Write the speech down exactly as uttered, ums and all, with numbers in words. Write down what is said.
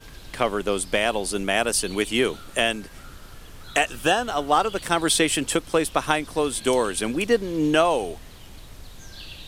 cover those battles in Madison with you. And at, then a lot of the conversation took place behind closed doors, and we didn't know